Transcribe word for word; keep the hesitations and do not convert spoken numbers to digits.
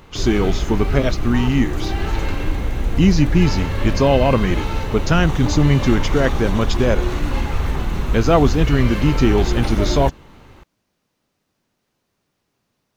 sales for the past three years. Easy peasy, it's all automated, but time consuming to extract that much data. As I was entering the details into the software